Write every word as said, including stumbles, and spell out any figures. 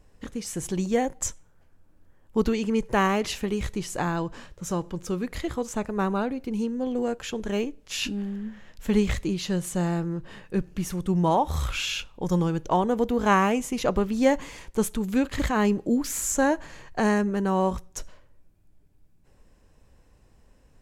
Vielleicht ist es ein Lied, wo du irgendwie teilst. Vielleicht ist es auch, dass ab und zu wirklich, oder sagen wir auch mal, Leute in den Himmel schaust und redest. Mm. Vielleicht ist es ähm, etwas, was du machst oder noch jemand anderes, wo du reist. Aber wie, dass du wirklich auch im Aussen ähm, eine Art